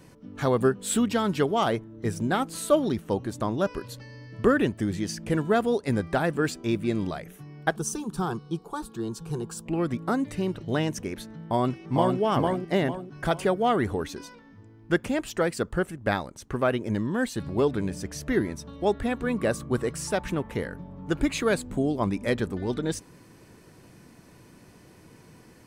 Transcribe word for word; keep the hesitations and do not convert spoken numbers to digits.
However, Sujan Jawai is not solely focused on leopards. Bird enthusiasts can revel in the diverse avian life. At the same time, equestrians can explore the untamed landscapes on Marwari Mar and Mar Kathiawari horses. The camp strikes a perfect balance, providing an immersive wilderness experience while pampering guests with exceptional care. The picturesque pool on the edge of the wilderness